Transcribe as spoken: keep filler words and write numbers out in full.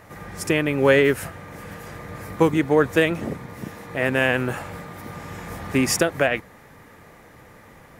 standing wave boogie board thing, and then the stunt bag.